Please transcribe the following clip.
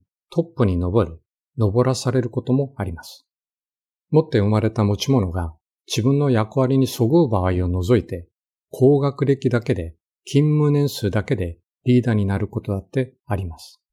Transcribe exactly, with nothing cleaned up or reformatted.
トップに登る、登らされることもあります。持って生まれた持ち物が自分の役割にそぐう場合を除いて、高学歴だけで、勤務年数だけでリーダーになることだってあります。